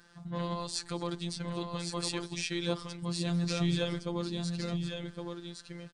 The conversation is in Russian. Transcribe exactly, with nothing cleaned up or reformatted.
С кабардинцами тут мы во всех ущельях, во всех ущельями кабардинскими, кабардинскими.